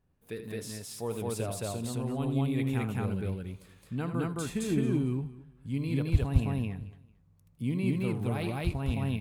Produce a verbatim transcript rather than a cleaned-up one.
fitness, fitness for, themselves. for themselves. So number, so number one, you need, you need accountability. Number, number two, you need, you need a plan. plan. You need, you need the, the right, right plan. plan.